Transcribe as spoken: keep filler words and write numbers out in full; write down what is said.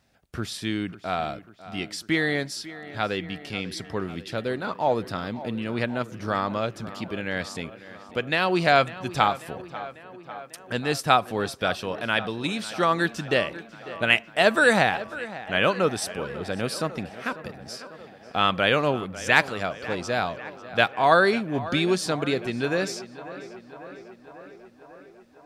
pursued uh, the experience, how they became supportive of each other. Not all the time. And, you know, we had enough drama to keep it interesting. But now we have the top four. And this top four is special, and I believe stronger today than I ever have. And I don't know the spoilers. I know something happens, um, but I don't know exactly how it plays out. That Ari will be with somebody at the end of this